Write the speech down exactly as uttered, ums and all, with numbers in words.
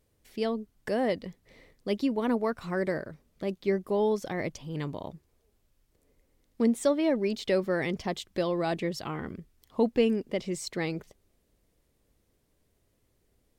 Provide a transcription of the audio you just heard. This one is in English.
feel good, like you want to work harder, like your goals are attainable. When Sylvia reached over and touched Bill Rogers' arm, hoping that his strength